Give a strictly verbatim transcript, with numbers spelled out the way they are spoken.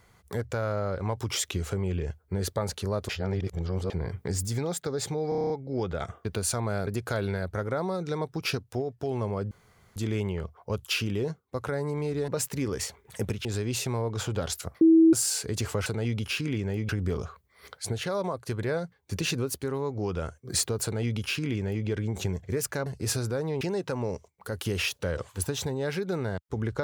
Это мапуческие фамилии. На испанский лад. С девяносто восьмого года это самая радикальная программа для мапуче по полному отделению от Чили, по крайней мере, обострилась и причина независимого государства. С этих ваших на юге Чили и на юге белых. С началом октября две тысячи двадцать первого года ситуация на юге Чили и на юге Аргентины резко и созданию причиной тому, как я считаю, достаточно неожиданная публикация